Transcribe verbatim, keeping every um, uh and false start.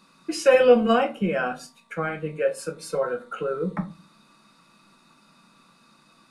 "What's Salem like?" he asked, trying to get some sort of clue.